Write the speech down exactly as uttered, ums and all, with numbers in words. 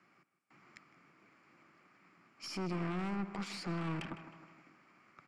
Сериал «Гусар».